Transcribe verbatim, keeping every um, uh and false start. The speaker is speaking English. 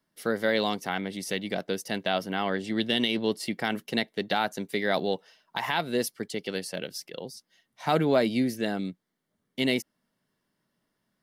for a very long time. As you said, you got those ten thousand hours. You were then able to kind of connect the dots and figure out, well, I have this particular set of skills. How do I use them in a